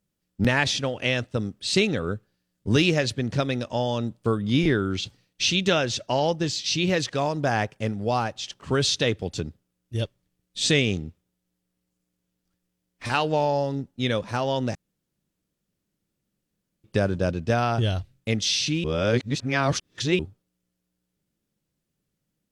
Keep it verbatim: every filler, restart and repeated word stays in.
national anthem singer. Lee has been coming on for years. She does all this. She has gone back and watched Chris Stapleton yep. sing. How long, you know, how long the da da da da da. Yeah. And she was